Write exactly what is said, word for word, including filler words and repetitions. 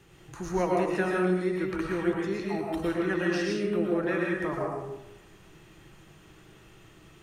Pouvoir déterminer de priorité entre les régimes dont relèvent les parents.